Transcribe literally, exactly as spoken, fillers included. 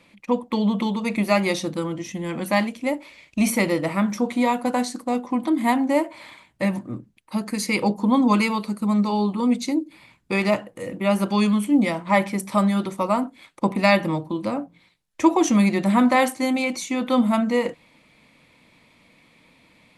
çok dolu dolu ve güzel yaşadığımı düşünüyorum. Özellikle lisede de hem çok iyi arkadaşlıklar kurdum hem de e, takı şey okulun voleybol takımında olduğum için böyle e, biraz da boyum uzun ya, herkes tanıyordu falan. Popülerdim okulda. Çok hoşuma gidiyordu. Hem derslerime yetişiyordum hem de